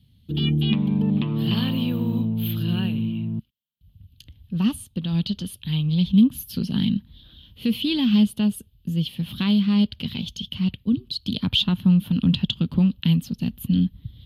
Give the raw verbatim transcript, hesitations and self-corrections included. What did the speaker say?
Radio frei. Was bedeutet es eigentlich, links zu sein? Für viele heißt das, sich für Freiheit, Gerechtigkeit und die Abschaffung von Unterdrückung einzusetzen.